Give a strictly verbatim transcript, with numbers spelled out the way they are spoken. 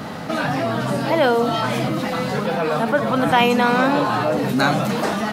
Hello. Dapat punta tayo ng... ng